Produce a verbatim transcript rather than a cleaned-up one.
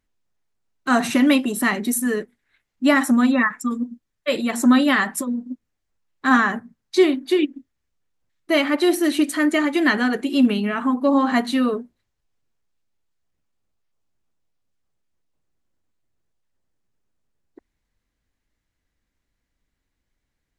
呃选美比赛，就是亚什么亚洲，对亚什么亚洲啊，就就对他就是去参加，他就拿到了第一名，然后过后他就